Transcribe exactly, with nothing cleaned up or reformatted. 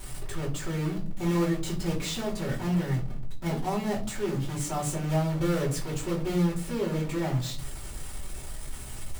to a tree in order to take shelter under it. And on that tree he saw some young birds which were being fairly dressed.